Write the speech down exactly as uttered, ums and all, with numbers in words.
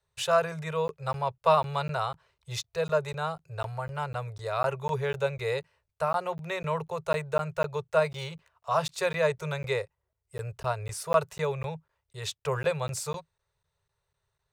ಹುಷಾರಿಲ್ದಿರೋ ನಮ್ಮಪ್ಪ ಅಮ್ಮನ್ನ ಇಷ್ಟೆಲ್ಲ ದಿನ ನಮ್ಮಣ್ಣ ನಮ್ಗ್ ಯಾರ್ಗೂ ಹೇಳ್ದಂಗೆ ತಾನೊಬ್ನೇ ನೋಡ್ಕೊತಾ ಇದ್ದಾಂತ ಗೊತ್ತಾಗಿ ಆಶ್ಚರ್ಯ ಆಯ್ತು ನಂಗೆ. ಎಂಥ ನಿಸ್ವಾರ್ಥಿ ಅವ್ನು, ಎಷ್ಟೊಳ್ಳೆ ಮನ್ಸು!